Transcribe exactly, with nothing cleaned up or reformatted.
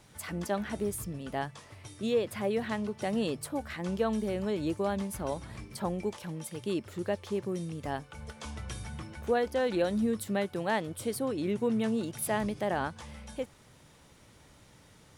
잠정 합의했습니다. 이에 자유한국당이 초강경 대응을 예고하면서 전국 경색이 불가피해 보입니다. 부활절 연휴 주말 동안 최소 일곱 명이 익사함에 따라